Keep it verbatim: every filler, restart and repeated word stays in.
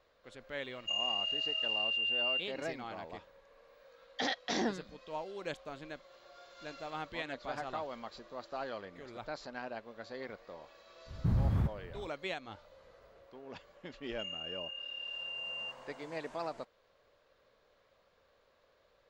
kun se peili on. Aa, Sisikellä osui siihen oikein renkaalla. Se putoaa uudestaan sinne, lentää vähän pienempään vähän kauemmaksi tuosta ajolinjasta. Kyllä. Tässä nähdään kuinka se irtoaa. Ohoja. Tuulen viemään. Tuulen viemään, joo. Teki mieli palata